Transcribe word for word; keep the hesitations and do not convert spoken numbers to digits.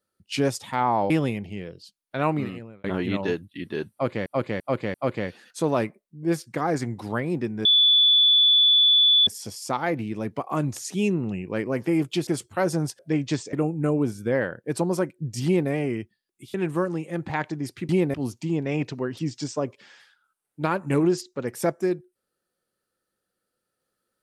just how alien he is. And I don't mean mm. alien. Like, no, you, you know, did. You did. Okay. Okay. Okay. Okay. So like this guy's ingrained in this society, like, but unseenly, like, like they've just his presence. They just I don't know is there. It's almost like D N A. He inadvertently impacted these people's D N A to where he's just like not noticed but accepted.